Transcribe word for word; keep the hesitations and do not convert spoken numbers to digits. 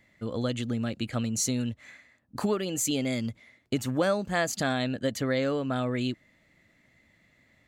allegedly might be coming soon. Quoting C N N, "It's well past time that Te Reo Maori